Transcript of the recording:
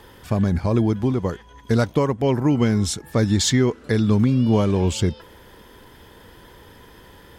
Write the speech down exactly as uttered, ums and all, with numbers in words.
Fama en Hollywood Boulevard. El actor Paul Reubens falleció el domingo a los